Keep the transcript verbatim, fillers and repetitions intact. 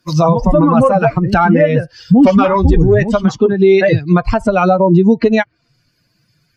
بالضبط. فما مصالح نتاع ناس، فما رونديفوات، فما شكون اللي ما تحصل على رونديفو كان